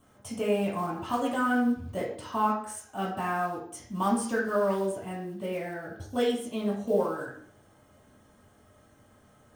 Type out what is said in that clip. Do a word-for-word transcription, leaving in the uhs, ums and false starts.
today on Polygon that talks about monster girls and their place in horror.